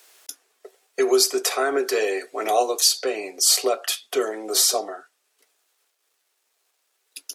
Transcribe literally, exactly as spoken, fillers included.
It was the time of day when all of Spain slept during the summer.